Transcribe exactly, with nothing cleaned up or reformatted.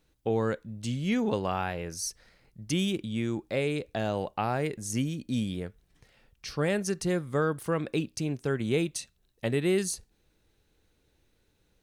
or dualize, D U A L I Z E. Transitive verb from eighteen thirty-eight, and it is